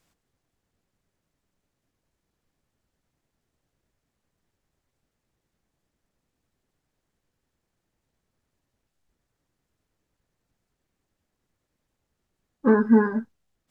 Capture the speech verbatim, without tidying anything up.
嗯哼。